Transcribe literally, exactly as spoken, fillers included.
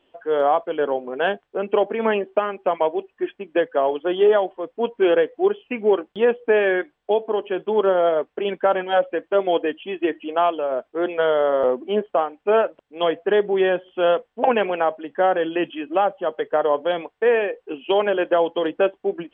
apele române. Într-o primă instanță am avut câștig de cauză, ei au făcut recurs. Sigur, este o procedură prin care noi așteptăm o decizie finală în uh, instanță. Noi trebuie să punem în aplicare legislația pe care o avem pe zonele de autorități publice